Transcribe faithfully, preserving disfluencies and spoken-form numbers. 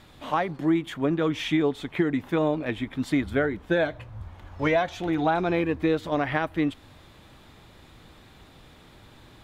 high breach window shield security film. As you can see, it's very thick. We actually laminated this on a half inch